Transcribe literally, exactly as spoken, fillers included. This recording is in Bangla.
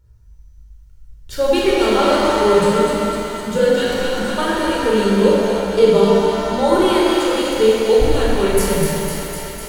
ছবিতে নবাগত অর্জুন, জয়জিৎ রূপান্তরিত লিঙ্গ এবং মৌরিয়ানি চরিত্রে অভিনয় করেছেন।